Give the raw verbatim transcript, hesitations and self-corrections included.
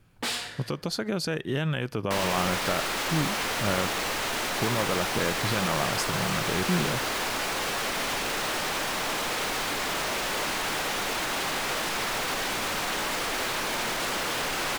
Mutta tossakin on se jännä juttu tavallaan, että mm. kun noita lähtee kyseenalaistamaan näitä juttuja. Mm.